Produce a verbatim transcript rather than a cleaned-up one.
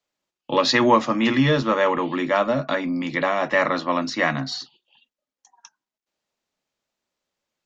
La seua família es va veure obligada a immigrar a terres valencianes.